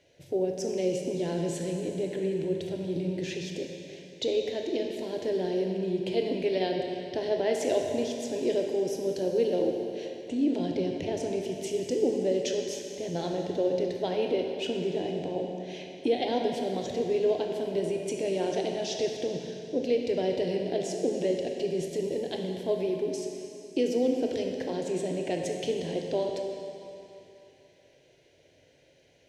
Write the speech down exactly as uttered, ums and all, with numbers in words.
Vor zum nächsten Jahresring in der Greenwood-Familiengeschichte. Jake hat ihren Vater Liam nie kennengelernt, daher weiß sie auch nichts von ihrer Großmutter Willow. Die war der personifizierte Umweltschutz, der Name bedeutet Weide, schon wieder ein Baum. Ihr Erbe vermachte Willow Anfang der siebziger Jahre einer Stiftung und lebte weiterhin als Umweltaktivistin in einem V W-Bus. Ihr Sohn verbringt quasi seine ganze Kindheit dort.